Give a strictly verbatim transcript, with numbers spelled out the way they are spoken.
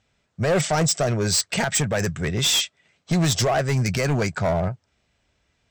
Mayor Feinstein was captured by the British. He was driving the getaway car.